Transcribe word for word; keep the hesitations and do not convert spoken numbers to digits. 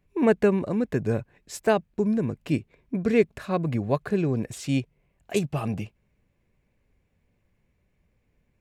ꯃꯇꯝ ꯑꯃꯠꯇꯗ ꯁ꯭ꯇꯥꯐ ꯄꯨꯝꯅꯃꯛꯀꯤ ꯕ꯭ꯔꯦꯛ ꯊꯥꯕꯒꯤ ꯋꯥꯈꯜꯂꯣꯟ ꯑꯁꯤ ꯑꯩ ꯄꯥꯝꯗꯦ ꯫